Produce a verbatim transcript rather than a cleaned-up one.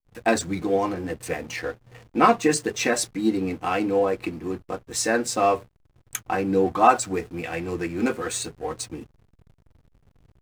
as we go on an adventure. Not just the chest beating and I know I can do it, but the sense of I know God's with me. I know the universe supports me.